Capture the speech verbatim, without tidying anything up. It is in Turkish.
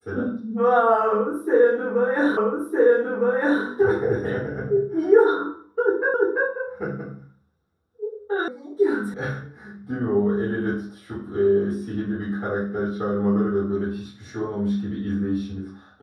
Selen. Wow, Selen'i bayağı, Selen'i bayağı. Yok. Değil mi, o el ele tutuşup e, sihirli bir karakter çağırmaları ve böyle hiçbir şey olmamış gibi izleyişimiz.